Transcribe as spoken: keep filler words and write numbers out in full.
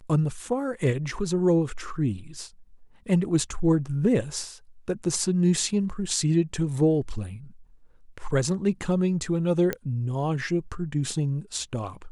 On the far edge was a row of trees, and it was toward this that the Sanusian proceeded to volplane, presently coming to another nausea-producing stop.